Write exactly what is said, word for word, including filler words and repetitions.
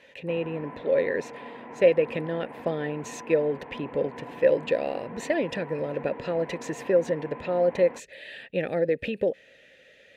Canadian employers say they cannot find skilled people to fill jobs. Now you're talking a lot about politics. This fills into the politics. You know, are there people